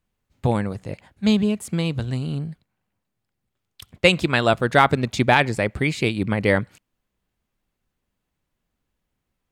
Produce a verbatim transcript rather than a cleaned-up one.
Born with it. Maybe it's Maybelline. Thank you, my love, for dropping the two badges. I appreciate you, my dear.